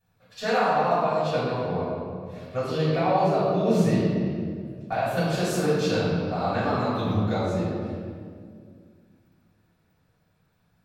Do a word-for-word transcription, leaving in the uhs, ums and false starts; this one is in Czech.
Včera byla paní Černochová, protože kauza Úzy, a já jsem přesvědčen, a nemám na to důkazy,